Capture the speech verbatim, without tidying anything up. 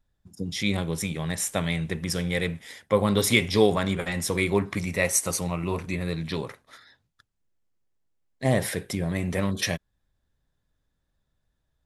Canzoncina così, onestamente, bisognerebbe... Poi quando si è giovani penso che i colpi di testa sono all'ordine del giorno. Eh, effettivamente non c'è.